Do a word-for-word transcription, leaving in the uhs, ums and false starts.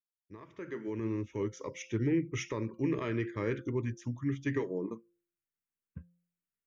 Nach der gewonnenen Volksabstimmung bestand Uneinigkeit über die zukünftige Rolle.